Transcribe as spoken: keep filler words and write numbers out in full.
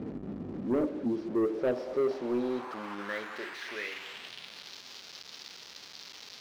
What is the fastest way to United Square?